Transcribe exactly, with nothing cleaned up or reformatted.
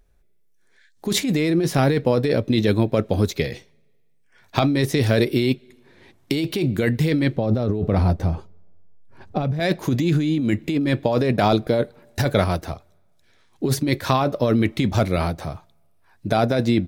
کچھ ہی دیر میں سارے پودے اپنی جگہوں پر پہنچ گئے. ہم میں سے ہر ایک ایک ایک گڈھے میں پودا روپ رہا تھا. ابھے کھدی ہوئی مٹی میں پودے ڈال کر ڈھک رہا تھا. اس میں کھاد اور مٹی بھر رہا تھا. دادا جی